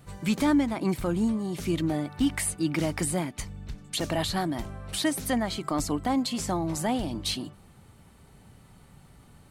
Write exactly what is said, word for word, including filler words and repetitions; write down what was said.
Witamy na infolinii firmy X Y Z. Przepraszamy, wszyscy nasi konsultanci są zajęci.